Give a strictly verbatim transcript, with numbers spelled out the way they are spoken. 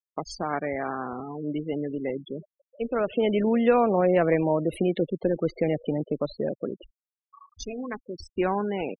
passare a un disegno di legge. Entro la fine di luglio noi avremo definito tutte le questioni attinenti ai costi della politica. C'è una questione